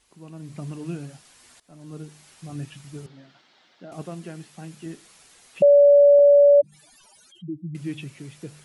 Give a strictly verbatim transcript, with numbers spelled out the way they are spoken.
kullanan insanlar oluyor ya. Ben onları bundan nefret ediyorum yani. Ya adam gelmiş sanki sürekli video çekiyor işte.